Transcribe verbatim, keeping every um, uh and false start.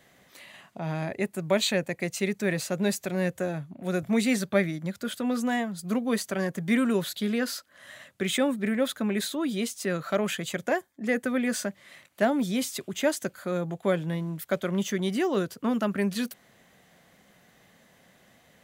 Это большая такая территория. С одной стороны, это вот этот музей-заповедник, то, что мы знаем. С другой стороны, это Бирюлевский лес. Причем в Бирюлевском лесу есть хорошая черта для этого леса. Там есть участок, буквально, в котором ничего не делают, но он там принадлежит